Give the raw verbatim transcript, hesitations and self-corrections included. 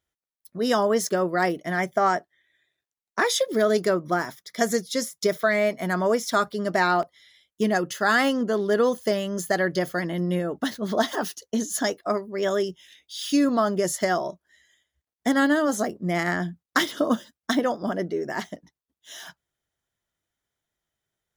we always go right. And I thought, I should really go left because it's just different. And I'm always talking about, you know, trying the little things that are different and new. But left is like a really humongous hill. And I was like, nah, I don't, I don't want to do that.